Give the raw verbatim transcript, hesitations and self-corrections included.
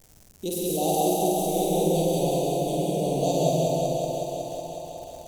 ਇਸ ਕਲਾਸ